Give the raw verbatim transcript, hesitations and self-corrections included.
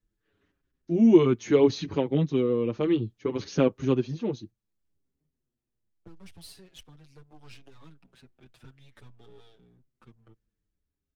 Ou euh, tu as aussi pris en compte euh, la famille, tu vois, parce que ça a plusieurs définitions aussi. Euh, moi, je pensais, je parlais de l'amour en général, donc ça peut être famille comme, euh, comme